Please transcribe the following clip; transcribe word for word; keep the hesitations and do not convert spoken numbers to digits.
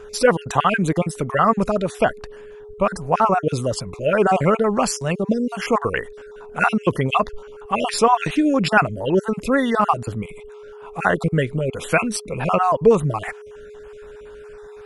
several times against the ground without effect, but while I was thus employed, I heard a rustling among the shrubbery, and looking up, I saw a huge animal within three yards of me. I could make no defence, but held out both my